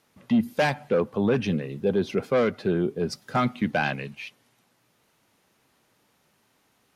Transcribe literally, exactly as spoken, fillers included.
de facto polygyny that is referred to as concubinage.